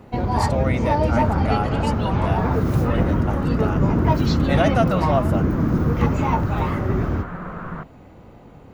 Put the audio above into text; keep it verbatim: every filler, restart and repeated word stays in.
The story that time forgot, or something like that. The story that time forgot. And I thought that was a lot of fun.